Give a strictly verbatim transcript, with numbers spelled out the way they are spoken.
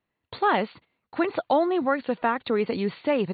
Plus, Quince only works with factories that use safe,